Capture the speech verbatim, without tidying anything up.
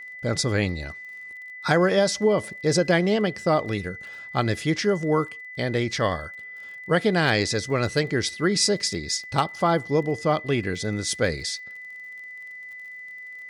Pennsylvania. Ira S. Wolf is a dynamic thought leader on the future of work and H R, recognized as one of Thinkers three sixty's top five global thought leaders in the space.